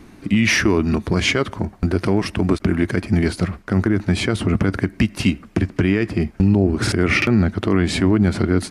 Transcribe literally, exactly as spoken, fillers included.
еще одну площадку для того, чтобы привлекать инвесторов. Конкретно сейчас уже порядка пяти предприятий, новых совершенно, которые сегодня, соответственно,